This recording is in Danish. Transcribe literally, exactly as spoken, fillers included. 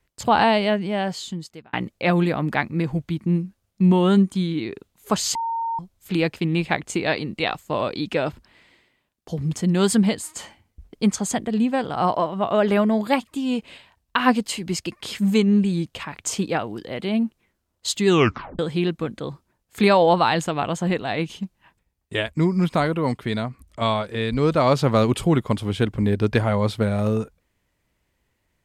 tror jeg, jeg, jeg synes, det var en ærgerlig omgang med Hobbiten. Måden, de får flere kvindelige karakterer ind der, for ikke at bruge dem til noget som helst interessant alligevel, og, og, og lave nogle rigtig arketypiske kvindelige karakterer ud af det, ikke? Styret hele bundet. Flere overvejelser var der så heller ikke. Ja, nu, nu snakker du om kvinder, og øh, noget, der også har været utroligt kontroversielt på nettet, det har jo også været